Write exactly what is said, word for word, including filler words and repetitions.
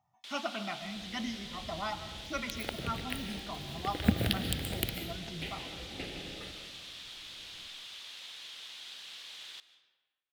ถ้าจะเป็นแบบนี้จริงๆก็ดีครับแต่ว่าช่วยไปเช็คสภาพห้องดีก่อนเพราะว่ามันโอเคแล้วจริงหรือเปล่า